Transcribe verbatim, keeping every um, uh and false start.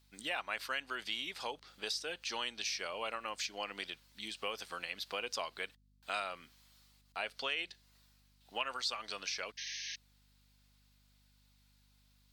Yeah, my friend Raviv, Hope Vista, joined the show. I don't know if she wanted me to use both of her names, but it's all good. Um, I've played one of her songs on the show.